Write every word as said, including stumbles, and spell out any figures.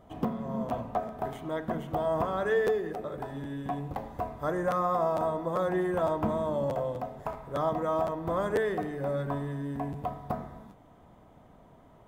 Krishna Krishna Hare Hare, Hare Ram Hare Rama, Ram Ram Hare Hare.